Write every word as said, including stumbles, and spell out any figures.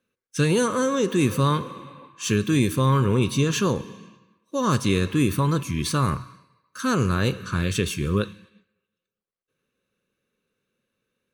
怎样安慰对方，使对方容易接受，化解对方的沮丧，看来还是学问。